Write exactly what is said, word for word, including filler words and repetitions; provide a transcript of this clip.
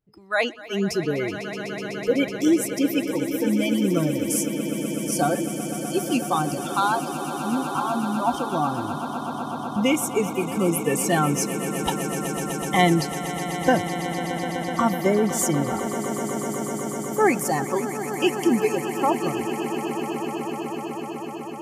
Great thing to do, but it is difficult for many learners. So, if you find it hard, you are not alone. This is because the sounds and th are very similar. For example, it can be a problem